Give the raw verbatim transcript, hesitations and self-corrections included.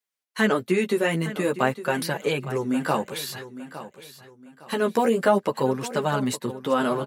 Hän on tyytyväinen työpaikkaansa Ekblomin kaupassa. Hän on Porin kauppakoulusta valmistuttuaan ollut